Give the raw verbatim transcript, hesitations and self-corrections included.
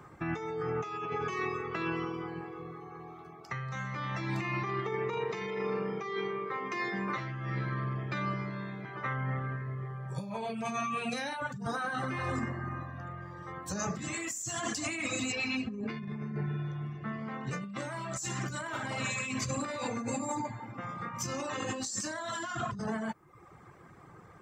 Mengapa tak bisa dirimu yang mencintaiku terus dapat